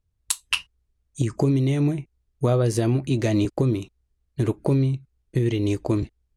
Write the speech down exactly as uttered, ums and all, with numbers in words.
ikumi nemwe wabazamu igana ikumi ni rukumi bibiri nikumi.